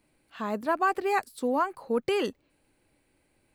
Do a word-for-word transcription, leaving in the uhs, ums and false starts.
ᱦᱟᱭᱫᱨᱟᱵᱟᱫ ᱨᱮᱭᱟᱜ ᱥᱳᱣᱟᱝᱠ ᱦᱳᱴᱮᱞ!